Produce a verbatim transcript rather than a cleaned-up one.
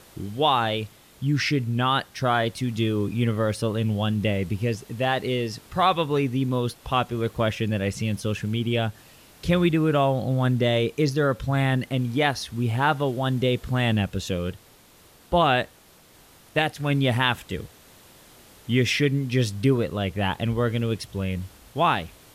why you should not try to do Universal in one day, because that is probably the most popular question that I see on social media. Can we do it all in one day? Is there a plan? And yes, we have a one-day plan episode, but that's when you have to. You shouldn't just do it like that, and we're going to explain why.